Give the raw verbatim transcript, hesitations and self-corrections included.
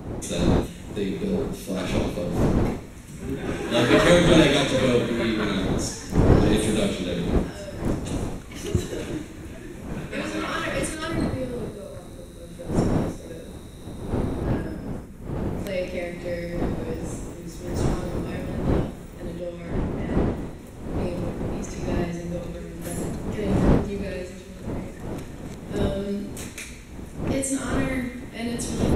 that they built Flash off of. Like the character I got to go be, you know, the introduction to everything. It's an honor, it's an honor to be able to go off of those sort of, um, play a character who is who's really strong in environment and adore, and being with these two guys and go over and getting with you guys. Um, it's an honor, and it's really